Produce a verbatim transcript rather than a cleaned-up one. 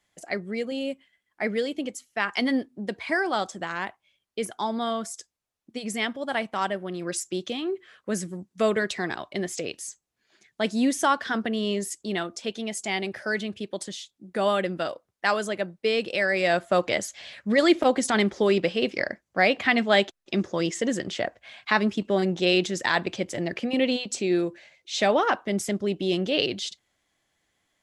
I really, I really think it's fat. And then the parallel to that is almost the example that I thought of when you were speaking was voter turnout in the States. Like you saw companies, you know, taking a stand, encouraging people to sh- go out and vote. That was like a big area of focus, really focused on employee behavior, right? Kind of like employee citizenship, having people engage as advocates in their community to show up and simply be engaged.